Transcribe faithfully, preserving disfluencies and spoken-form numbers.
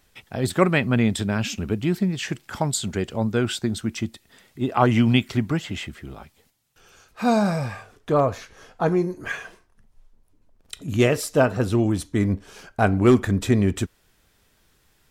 It's got to make money internationally, but do you think it should concentrate on those things which it, it are uniquely British, if you like? Gosh, I mean, yes, that has always been and will continue to